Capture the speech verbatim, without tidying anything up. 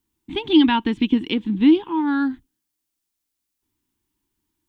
thinking about this because if they are